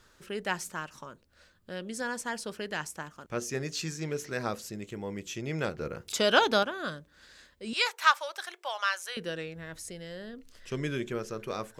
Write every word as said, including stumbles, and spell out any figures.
سفره دسترخوان میزنن سر سفره دسترخوان. پس یعنی چیزی مثل هفت سینی که ما میچینیم ندارن؟ چرا دارن. یه تفاوت خیلی بامزه‌ای داره این هفت سینه، چون میدونی که مثلا تو افغان